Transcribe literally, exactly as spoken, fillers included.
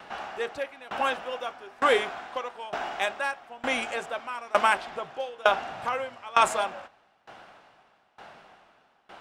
They've taken their points build up to three, Kotoko, and that for me is the man of the match, the boulder, Karim Alassane.